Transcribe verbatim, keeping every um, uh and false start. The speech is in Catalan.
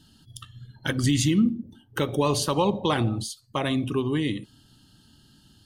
Exigim que qualsevol plans per a introduir